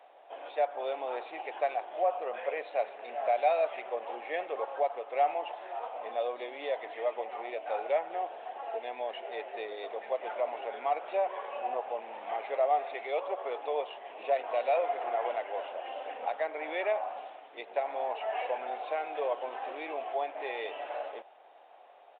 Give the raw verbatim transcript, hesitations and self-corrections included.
Ya podemos decir que están las cuatro empresas instaladas y construyendo los cuatro tramos en la doble vía que se va a construir hasta Durazno. Tenemos este, los cuatro tramos en marcha, uno con mayor avance que otros, pero todos ya instalados, que es una buena cosa. Acá en Rivera estamos comenzando a construir un puente